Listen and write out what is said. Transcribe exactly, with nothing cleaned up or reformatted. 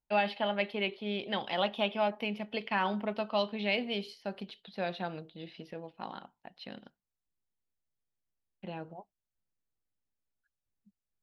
Eu acho que ela vai querer que. Não, ela quer que eu tente aplicar um protocolo que já existe. Só que, tipo, se eu achar muito difícil, eu vou falar, Tatiana. Criar algum?